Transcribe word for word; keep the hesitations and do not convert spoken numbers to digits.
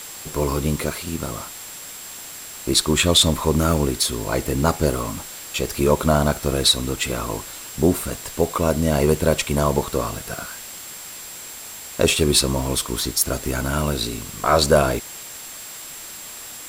Polhodinka chýbala. Vyskúšal som vchod na ulicu, aj ten na perón, všetky okná, na ktoré som dočiahol, bufet, pokladne aj vetračky na oboch toaletách. Ešte by som mohol skúsiť straty a nálezy, a zdá aj.